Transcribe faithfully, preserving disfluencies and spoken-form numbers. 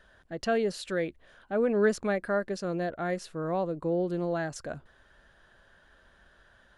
I tell you straight, I wouldn't risk my carcass on that ice for all the gold in Alaska."